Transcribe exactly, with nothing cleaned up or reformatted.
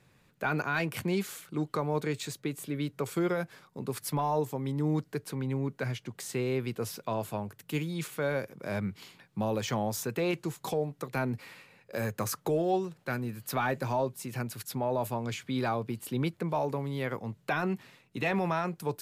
Dann ein Kniff, Luka Modric ein bisschen weiter vorne und auf das Mal von Minute zu Minute hast du gesehen, wie das anfängt zu greifen. Ähm, mal eine Chance dort auf Konter, dann äh, das Goal, dann in der zweiten Halbzeit haben sie auf das Mal angefangen, das Spiel auch ein bisschen mit dem Ball dominieren und dann, in dem Moment, wo